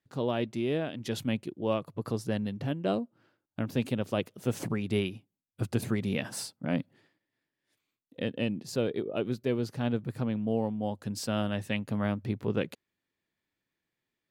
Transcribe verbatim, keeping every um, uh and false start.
idea and just make it work because they're Nintendo. I'm thinking of like the three D of the three D S, right? And, and so it, it was there was kind of becoming more and more concern, I think, around people that